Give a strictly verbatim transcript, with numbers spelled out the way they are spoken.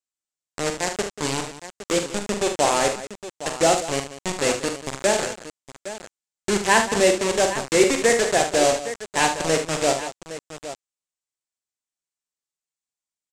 and at the scene, it can provide adjustments to make this one better. He has to make some adjustments. David Bickerstaff, though, has to make some adjustments.